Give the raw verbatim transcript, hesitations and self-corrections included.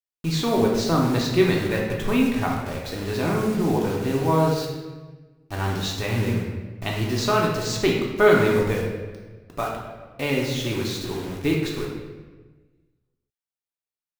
He saw with some misgiving that between Carfax and his own daughter there was an understanding, and he decided to speak firmly with her, but as she was still vexed with